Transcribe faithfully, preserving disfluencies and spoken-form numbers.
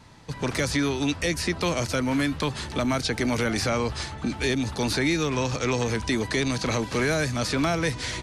Porque ha sido un éxito hasta el momento la marcha que hemos realizado. Hemos conseguido los, los objetivos, que es nuestras autoridades nacionales